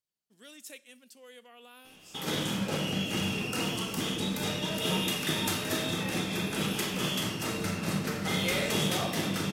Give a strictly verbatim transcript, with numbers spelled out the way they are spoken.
really take inventory of our lives?